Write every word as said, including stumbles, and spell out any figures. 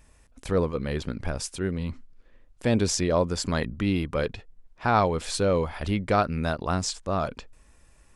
A thrill of amazement passed through me. Fantasy all this might be, but how, if so, had he gotten that last thought?